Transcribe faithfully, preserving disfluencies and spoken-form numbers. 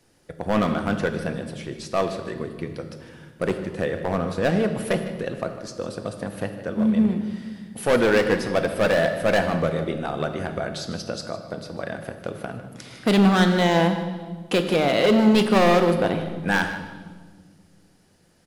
på honom, han körde sen i en så skitstall så det går inte ut att på riktigt heja på honom. Så jag hejade på Vettel faktiskt då. Sebastian Vettel var min... Mm. For the record så var det före, före han började vinna alla de här världsmästerskapen så var jag en Vettel-fan. Hörde med han uh, Keke, Nico Rosberg? Nej.